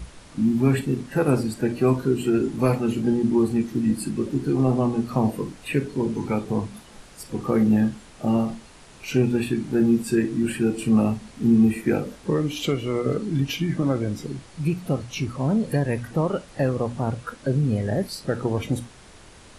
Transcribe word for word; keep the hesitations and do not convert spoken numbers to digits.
I właśnie teraz jest taki okres, że ważne, żeby nie było znieczulicy, bo tutaj u nas mamy komfort, ciepło, bogato, spokojnie, a przyjeżdża się w granicy i już się zaczyna inny świat. Powiem szczerze, liczyliśmy na więcej. Wiktor Cichoń, dyrektor Europark Mielec. Jako właśnie